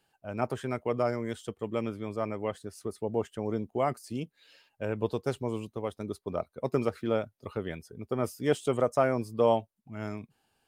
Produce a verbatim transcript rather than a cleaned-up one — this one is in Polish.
Na to się nakładają jeszcze problemy związane właśnie z słabością rynku akcji, bo to też może rzutować na gospodarkę. O tym za chwilę trochę więcej. Natomiast jeszcze wracając do